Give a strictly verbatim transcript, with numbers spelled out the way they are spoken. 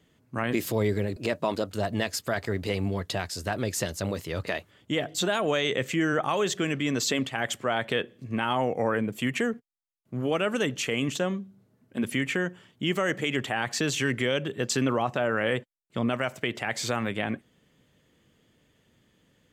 right? Before you're going to get bumped up to that next bracket where you're paying more taxes. That makes sense. I'm with you. Okay. Yeah. So that way, if you're always going to be in the same tax bracket now or in the future, whatever they change them in the future, you've already paid your taxes. You're good. It's in the Roth I R A. You'll never have to pay taxes on it again.